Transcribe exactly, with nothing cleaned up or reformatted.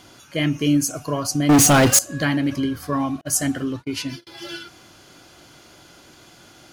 campaigns across many sites dynamically from a central location.